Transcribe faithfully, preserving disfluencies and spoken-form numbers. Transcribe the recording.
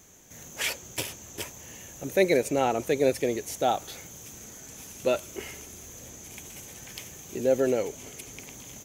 I'm thinking it's not. I'm thinking it's going to get stopped. But you never know.